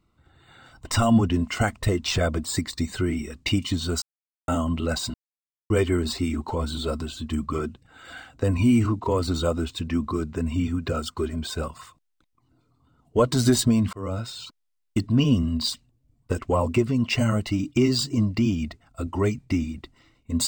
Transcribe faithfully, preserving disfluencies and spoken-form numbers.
The Talmud in Tractate Shabbat sixty-three uh, teaches us a sound lesson. Greater is he who causes others to do good than he who causes others to do good than he who does good himself. What does this mean for us? It means that while giving charity is indeed a great deed, in